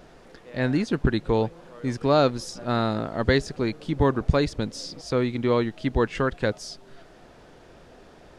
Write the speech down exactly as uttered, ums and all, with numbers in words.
And these are pretty cool. These gloves uh, are basically keyboard replacements, so you can do all your keyboard shortcuts.